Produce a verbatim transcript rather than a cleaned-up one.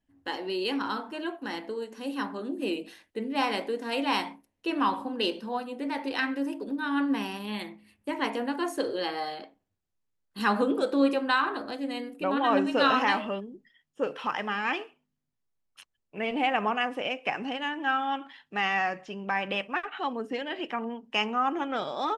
Tại vì á, họ cái lúc mà tôi thấy hào hứng thì tính ra là tôi thấy là cái màu không đẹp thôi, nhưng tính ra tôi ăn tôi thấy cũng ngon mà. Chắc là trong đó có sự là hào hứng của tôi trong đó nữa, cho nên cái Đúng món ăn nó rồi, mới sự ngon hào đấy. hứng, sự thoải mái, nên thế là món ăn sẽ cảm thấy nó ngon, mà trình bày đẹp mắt hơn một xíu nữa thì còn càng ngon hơn nữa.